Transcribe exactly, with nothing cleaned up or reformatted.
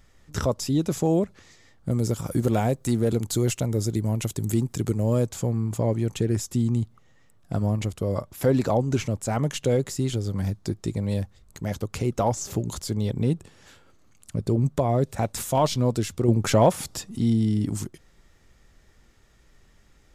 kann ziehen davor, wenn man sich überlegt, in welchem Zustand also die Mannschaft im Winter übernommen hat von Fabio Celestini. Eine Mannschaft, die völlig anders noch zusammengestellt war. Also man hat dort irgendwie gemerkt, okay, das funktioniert nicht. Hat umgebaut, hat fast noch den Sprung geschafft. In, auf